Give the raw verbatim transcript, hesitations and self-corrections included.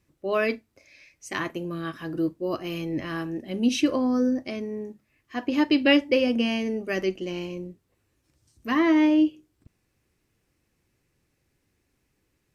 support sa ating mga kagrupo. And um, I miss you all. And happy, happy birthday again, Brother Glenn. Bye!